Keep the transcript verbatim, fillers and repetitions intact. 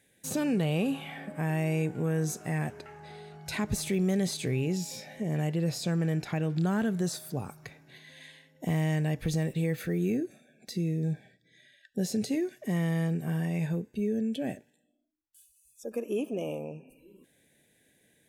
Sunday, I was at Tapestry Ministries, and I did a sermon entitled Not of This Flock. And I present it here for you to listen to, and I hope you enjoy it. So good evening.